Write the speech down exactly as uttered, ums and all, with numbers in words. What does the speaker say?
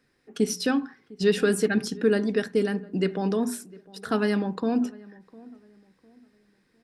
question. Je vais choisir un petit peu la liberté et l'indépendance. Je travaille à mon compte.